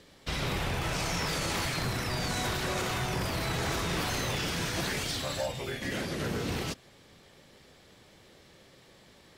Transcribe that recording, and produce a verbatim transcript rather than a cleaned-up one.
Authorized.